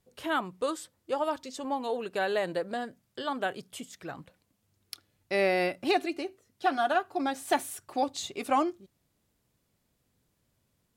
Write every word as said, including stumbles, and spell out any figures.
Krampus, jag har varit i så många olika länder men landar i Tyskland. Eh, helt riktigt. Kanada kommer Sasquatch ifrån.